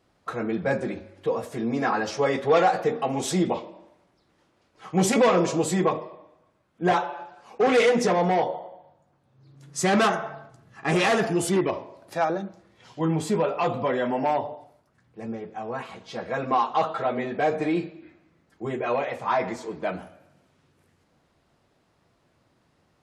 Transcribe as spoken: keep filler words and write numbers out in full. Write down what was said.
اكرم البدري تقف في المينا على شويه ورق تبقى مصيبه. مصيبه ولا مش مصيبه؟ لا قولي انت يا ماما. سامع؟ اهي قالت مصيبه فعلا. والمصيبه الاكبر يا ماما لما يبقى واحد شغال مع اكرم البدري ويبقى واقف عاجز قدامها.